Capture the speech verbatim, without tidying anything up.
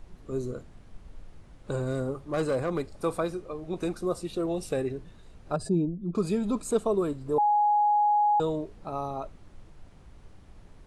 Pois é. Aham, mas é, realmente, então faz algum tempo que você não assiste alguma série, né? Assim, inclusive do que você falou aí, de The Walking Dead, a